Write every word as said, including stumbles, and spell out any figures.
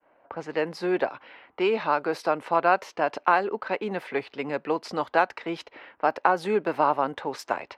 Präsident Söder. De ha gestern fordert, dat all Ukraine-Flüchtlinge bloß noch dat kriegt, wat Asylbewahrern toasteit.